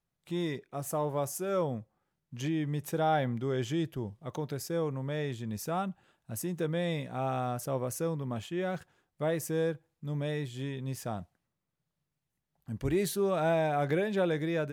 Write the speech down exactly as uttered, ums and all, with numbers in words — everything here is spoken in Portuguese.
que a salvação de Mitzrayim, do Egito, aconteceu no mês de Nissan, assim também a salvação do Mashiach vai ser no mês de Nissan. E por isso, é, a grande alegria